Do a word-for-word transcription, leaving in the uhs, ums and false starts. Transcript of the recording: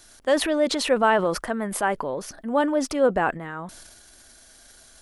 Those religious revivals come in cycles, and one was due about now.